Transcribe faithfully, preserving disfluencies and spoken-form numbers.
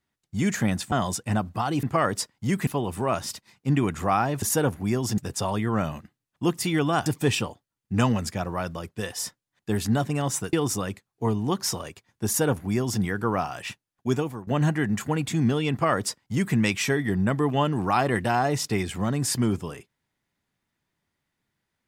You transform miles and a body from parts you can full of rust into a drive, a set of wheels that's all your own. Look to your left. It's official. No one's got a ride like this. There's nothing else that feels like or looks like the set of wheels in your garage. With over one hundred twenty-two million parts, you can make sure your number one ride or die stays running smoothly.